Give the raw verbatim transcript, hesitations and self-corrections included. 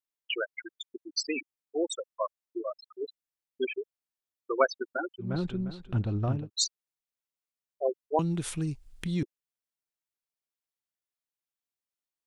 Two entrants could be seen also passing through our schools, the Western Mountains, mountains and a line of wonderfully beautiful.